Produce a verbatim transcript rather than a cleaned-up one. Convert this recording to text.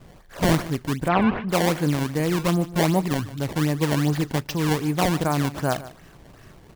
Hensley i Brandt dolaze na ideju da mu pomognu da se njegova muzika čuje i van granica